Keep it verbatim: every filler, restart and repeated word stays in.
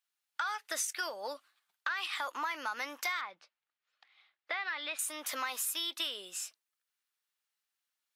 After school, I help my mum and dad. Then I listen to my C Ds.